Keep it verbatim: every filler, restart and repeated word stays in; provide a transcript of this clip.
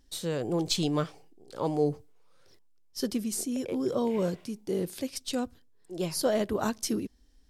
Så nogle timer om ugen. Så det vil sige, ud over dit øh, flexjob, ja. Så er du aktiv i